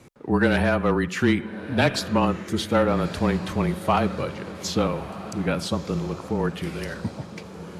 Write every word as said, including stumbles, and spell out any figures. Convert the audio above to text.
We're going to have a retreat next month to start on the twenty twenty-five budget. So we got something to look forward to there.